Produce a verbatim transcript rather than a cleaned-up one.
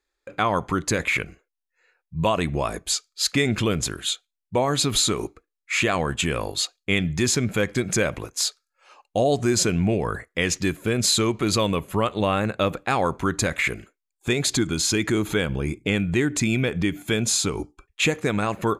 Our protection. Body wipes, skin cleansers, bars of soap, shower gels, and disinfectant tablets. All this and more, as Defense Soap is on the front line of our protection. Thanks to the Seiko family and their team at Defense Soap. Check them out for